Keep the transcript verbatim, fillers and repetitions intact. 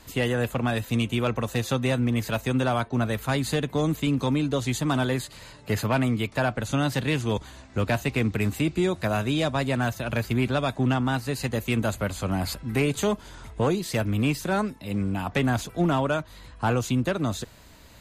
inicia ya de forma definitiva el proceso de administración de la vacuna de Pfizer con cinco mil dosis semanales que se van a inyectar a personas de riesgo, lo que hace que en principio cada día vayan a recibir la vacuna más de setecientas personas. De hecho, hoy se administra en apenas una hora a los internos.